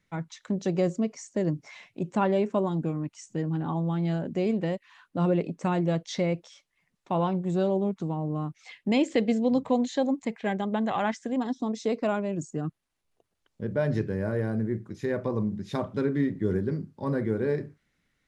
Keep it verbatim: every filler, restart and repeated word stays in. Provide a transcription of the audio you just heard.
çıkınca gezmek isterim. İtalya'yı falan görmek isterim. Hani Almanya değil de daha böyle İtalya, Çek falan güzel olurdu valla. Neyse biz bunu konuşalım tekrardan. Ben de araştırayım en son bir şeye karar veririz ya. E, bence de ya, yani bir şey yapalım, şartları bir görelim. Ona göre